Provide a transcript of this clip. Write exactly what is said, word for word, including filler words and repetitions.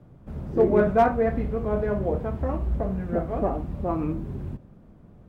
So was that where people got their water from, from the river? From, from